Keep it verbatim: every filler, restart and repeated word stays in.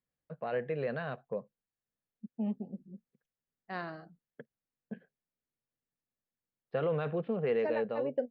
Party लेना है आपको। हाँ। चलो मैं पूछूं फिर एक चलो है तो। अभी तुम